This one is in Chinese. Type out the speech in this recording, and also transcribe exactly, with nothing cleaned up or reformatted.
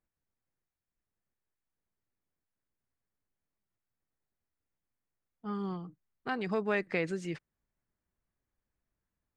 嗯，那你会不会给自己